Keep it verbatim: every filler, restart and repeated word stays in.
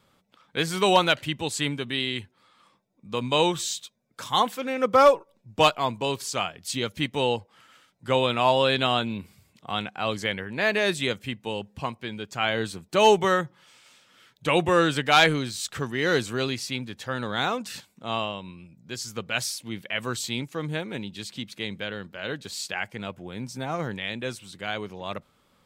This is the one that people seem to be the most confident about, but on both sides. You have people going all in on on Alexander Hernandez. You have people pumping the tires of Dober. Dober is a guy whose career has really seemed to turn around. Um, this is the best we've ever seen from him, and he just keeps getting better and better, just stacking up wins now. Hernandez was a guy with a lot of